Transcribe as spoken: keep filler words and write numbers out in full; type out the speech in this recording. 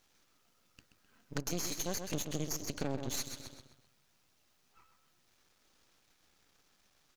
Где сейчас плюс тридцать градусов?